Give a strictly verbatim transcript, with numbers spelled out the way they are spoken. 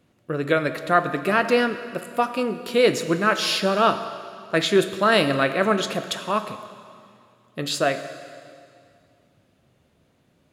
really good on the guitar, but the goddamn, the fucking kids would not shut up. Like, she was playing, and, like, everyone just kept talking. And just, like,